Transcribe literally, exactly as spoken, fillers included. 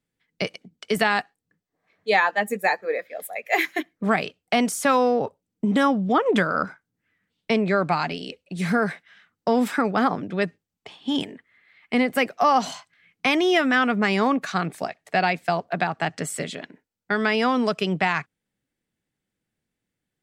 Is that? Yeah, that's exactly what it feels like. Right. And so no wonder in your body, you're overwhelmed with pain. And it's like, oh, any amount of my own conflict that I felt about that decision or my own looking back.